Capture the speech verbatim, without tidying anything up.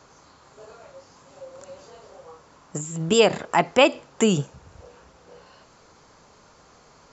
сбер опять ты